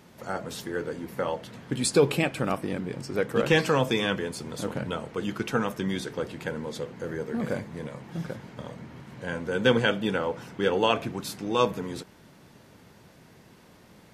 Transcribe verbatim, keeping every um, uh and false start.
atmosphere that you felt. But you still can't turn off the ambience, is that correct? You can't turn off the ambience in this okay. one, no. But you could turn off the music like you can in most every other okay. game, you know. Okay. Um, and, and then we had, you know, we had a lot of people who just loved the music.